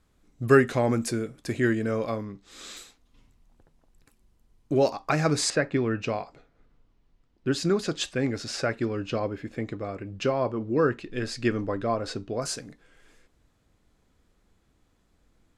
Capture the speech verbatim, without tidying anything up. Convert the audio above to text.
very common to to hear, you know, um, well, I have a secular job. There's no such thing as a secular job if you think about it. Job at work is given by God as a blessing.